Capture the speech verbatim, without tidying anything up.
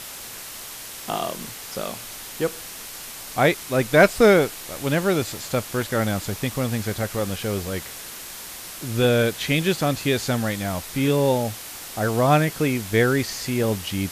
Um, so, yep. I, like, that's the, whenever this stuff first got announced, I think one of the things I talked about on the show is, like, the changes on T S M right now feel, ironically, very C L G